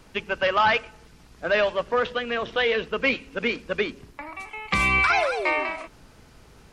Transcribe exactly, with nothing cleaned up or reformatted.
music that they like, and they'll the first thing they'll say is the beat, the beat, the beat.